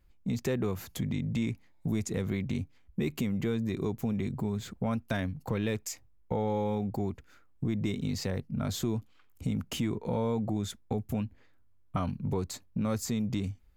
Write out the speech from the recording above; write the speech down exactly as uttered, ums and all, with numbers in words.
instead of to dey dey wait every day. Make him just dey open the goods one time, collect all gold wey dey inside. Na so him kill all goods open am, but nothing dey.